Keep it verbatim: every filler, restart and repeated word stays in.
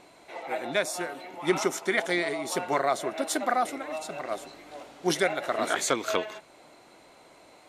الناس يمشوا في الطريق يسبوا الرسول، تتسب الرسول علاش تسب الرسول؟ واش دار لك الرسول؟ احسن الخلق